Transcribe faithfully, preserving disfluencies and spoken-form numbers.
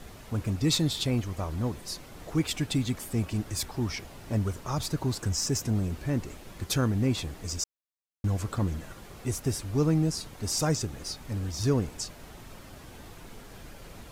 When conditions change without notice, quick strategic thinking is crucial, and with obstacles consistently impending, determination is essential in overcoming them. It's this willingness, decisiveness, and resilience